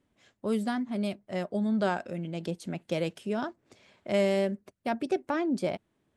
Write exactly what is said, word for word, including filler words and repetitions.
O yüzden, hani, eee, onun da önüne geçmek gerekiyor. Eee, ya, bir de bence